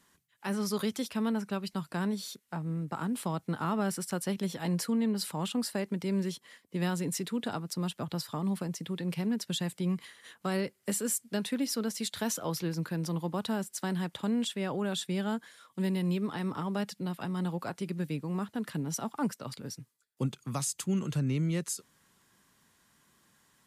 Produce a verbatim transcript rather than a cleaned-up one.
Also so richtig kann man das, glaube ich, noch gar nicht ähm, beantworten. Aber es ist tatsächlich ein zunehmendes Forschungsfeld, mit dem sich diverse Institute, aber zum Beispiel auch das Fraunhofer-Institut in Chemnitz beschäftigen. Weil es ist natürlich so, dass die Stress auslösen können. So ein Roboter ist zweieinhalb Tonnen schwer oder schwerer. Und wenn der neben einem arbeitet und auf einmal eine ruckartige Bewegung macht, dann kann das auch Angst auslösen. Und was tun Unternehmen jetzt,